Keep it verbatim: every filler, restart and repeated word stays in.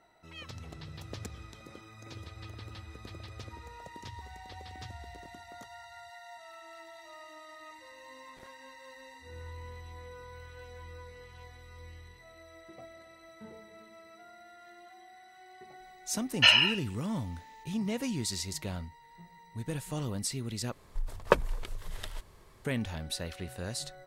Something's really wrong. He never uses his gun. We better follow and see what he's up. Friend home safely first.